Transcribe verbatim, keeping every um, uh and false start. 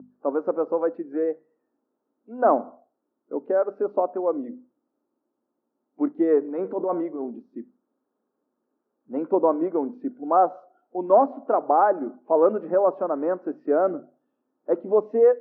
Talvez essa pessoa vai te dizer, não, eu quero ser só teu amigo. Porque nem todo amigo é um discípulo. Nem todo amigo é um discípulo. Mas o nosso trabalho, falando de relacionamentos esse ano, é que você